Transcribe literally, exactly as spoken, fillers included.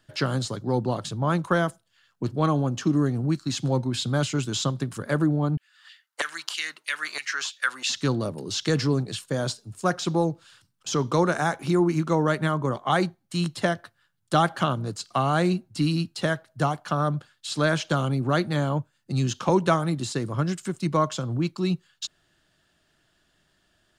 giants like Roblox and Minecraft. With one-on-one tutoring and weekly small group semesters, there's something for everyone. Every kid, every interest, every skill level. The scheduling is fast and flexible. So go to, here you go right now, go to I D tech dot com. That's I D tech dot com slash Donnie right now and use code Donnie to save one hundred fifty bucks on weekly